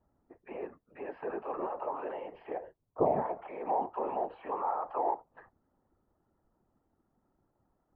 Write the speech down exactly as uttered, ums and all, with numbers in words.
di, di essere tornato a Venezia, anche molto emozionato.